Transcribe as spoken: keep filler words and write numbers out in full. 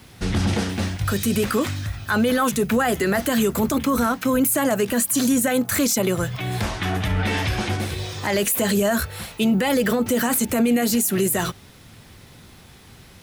Côté déco, un mélange de bois et de matériaux contemporains pour une salle avec un style design très chaleureux. À l'extérieur, une belle et grande terrasse est aménagée sous les arbres.